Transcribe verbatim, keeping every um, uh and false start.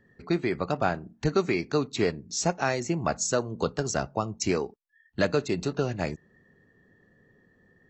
Quý vị và các bạn, thưa quý vị, câu chuyện Xác ai dưới mặt sông của tác giả Quang Triệu là câu chuyện chúng tôi hân hạnh